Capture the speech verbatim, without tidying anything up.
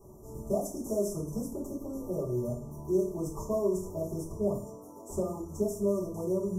That's because for this particular area, it was closed at this point. So just know that whenever you